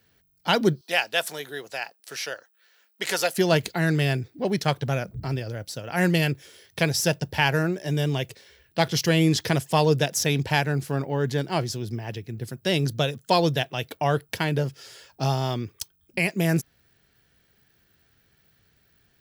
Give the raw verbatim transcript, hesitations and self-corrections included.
I would. Yeah, definitely agree with that for sure. Because I feel like Iron Man, well, we talked about it on the other episode. Iron Man kind of set the pattern, and then like Doctor Strange kind of followed that same pattern for an origin. Obviously, it was magic and different things, but it followed that like arc kind of. Um, Ant-Man.